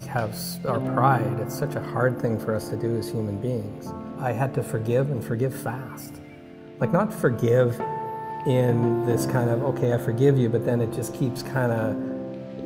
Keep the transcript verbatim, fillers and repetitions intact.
Have our pride. It's such a hard thing for us to do as human beings. I had to forgive and forgive fast. Like, not forgive in this kind of, okay, I forgive you, but then it just keeps kind of